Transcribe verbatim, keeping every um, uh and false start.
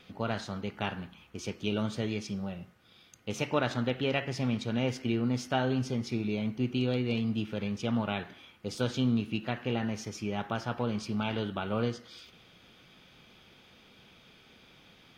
un corazón de carne. Ezequiel once diecinueve. Ese corazón de piedra que se menciona describe un estado de insensibilidad intuitiva y de indiferencia moral. Esto significa que la necesidad pasa por encima de los valores